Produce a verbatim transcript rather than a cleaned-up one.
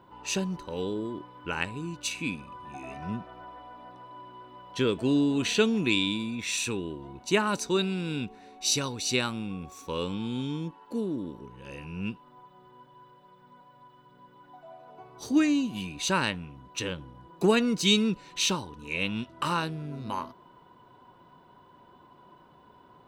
山头来去云。鹧鸪声里属家村，潇湘逢故人。挥羽扇整关巾，少年鞍马。